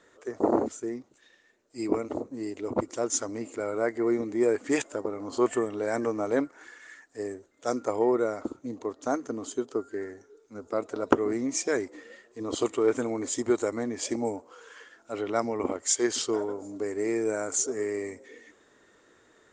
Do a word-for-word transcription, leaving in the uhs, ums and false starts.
¿sí? Y bueno, y el Hospital Samik, la verdad que hoy es un día de fiesta para nosotros en Leandro Nalem, eh, tantas obras importantes, ¿no es cierto?, que de parte de la provincia y, y nosotros desde el municipio también hicimos, arreglamos los accesos, veredas, eh,